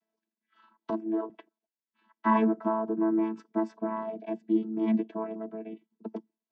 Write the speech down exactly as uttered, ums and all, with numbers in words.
Of note, I recall the romantic bus ride as being mandatory liberty.